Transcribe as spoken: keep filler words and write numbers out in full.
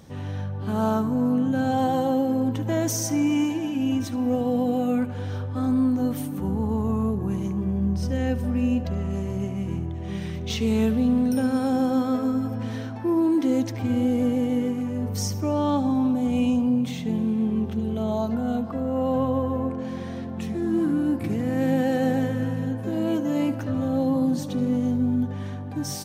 How loud the seas roar on the four winds every day, sharing love, wounded gifts from ancient long ago. Together they closed in the